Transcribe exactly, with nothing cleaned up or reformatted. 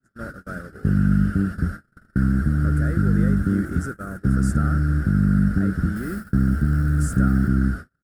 is not available. Okay, well the A P U is available for start. A P U, start.